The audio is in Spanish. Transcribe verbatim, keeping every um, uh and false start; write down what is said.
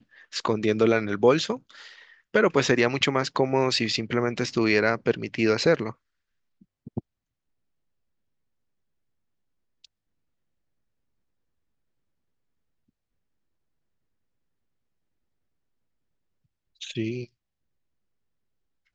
escondiéndola en el bolso, pero pues sería mucho más cómodo si simplemente estuviera permitido hacerlo. Sí.